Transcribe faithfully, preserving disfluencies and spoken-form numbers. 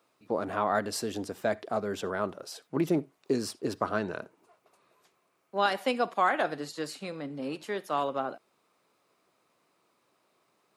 and how our decisions affect others around us. What do you think is, is behind that? Well, I think a part of it is just human nature. It's all about